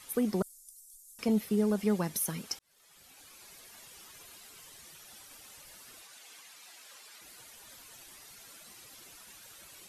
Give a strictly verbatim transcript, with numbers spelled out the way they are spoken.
look and feel of your website.